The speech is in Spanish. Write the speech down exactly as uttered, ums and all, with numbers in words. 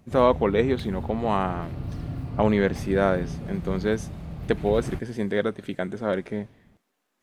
estado a colegios, sino como a, a universidades. Entonces, te puedo decir que se siente gratificante saber que